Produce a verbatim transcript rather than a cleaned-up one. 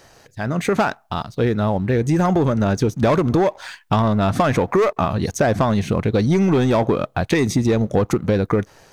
才能吃饭啊。所以呢，我们这个鸡汤部分呢就聊这么多，然后呢放一首歌啊，也再放一首这个英伦摇滚啊。这一期节目我准备的歌